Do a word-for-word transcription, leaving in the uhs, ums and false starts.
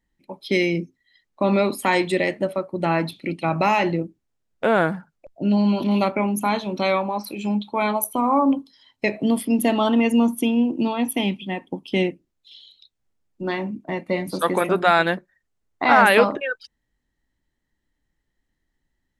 porque como eu saio direto da faculdade para o trabalho, Ah, não, não não dá para almoçar junto. Aí eu almoço junto com ela só no, no fim de semana, e mesmo assim não é sempre, né? Porque, né, é, tem essas só quando questões. dá, né? É, Ah, eu só. tento.